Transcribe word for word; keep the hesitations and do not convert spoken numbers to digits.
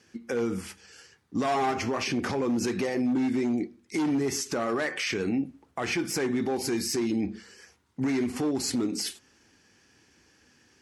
of large Russian columns again moving in this direction. I should say we've also seen reinforcements